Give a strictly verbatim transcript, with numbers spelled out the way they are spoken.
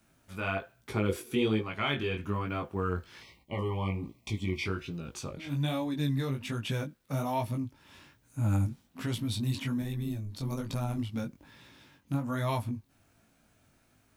that kind of feeling like I did growing up where everyone took you to church and that such? No, we didn't go to church that, that often. Uh, Christmas and Easter maybe and some other times, but not very often.